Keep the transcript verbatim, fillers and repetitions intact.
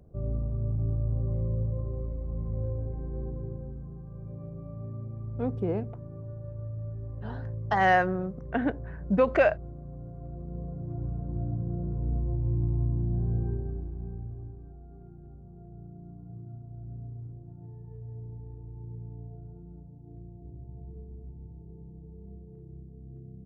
Ok. Euh, donc, euh,